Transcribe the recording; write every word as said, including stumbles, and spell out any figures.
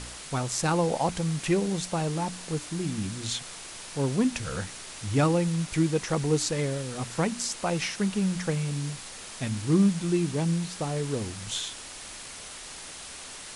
while sallow autumn fills thy lap with leaves, or winter, yelling through the troublous air, affrights thy shrinking train, and rudely rends thy robes.